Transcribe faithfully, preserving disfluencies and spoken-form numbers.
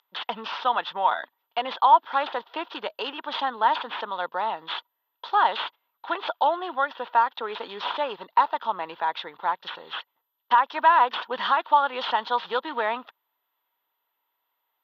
and so much more. And is all priced at fifty to eighty percent less than similar brands. Plus, Quince only works with factories that use safe and ethical manufacturing practices. Pack your bags with high-quality essentials you'll be wearing